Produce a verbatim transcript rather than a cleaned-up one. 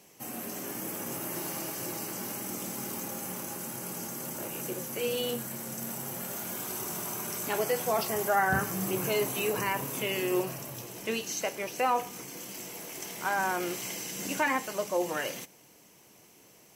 You can see. Now with this washer and dryer, because you have to do each step yourself, um, you kind of have to look over it.